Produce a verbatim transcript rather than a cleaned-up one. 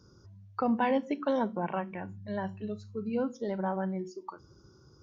Compárese con las barracas en las que los judíos celebraban el Sucot.